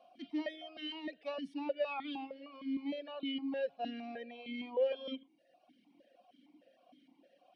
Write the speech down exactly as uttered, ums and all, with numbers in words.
آتيناك سبعا من المثاني